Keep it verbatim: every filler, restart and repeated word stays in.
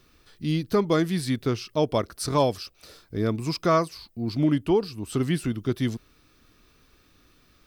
e também visitas ao Parque de Serralves. Em ambos os casos, os monitores do Serviço Educativo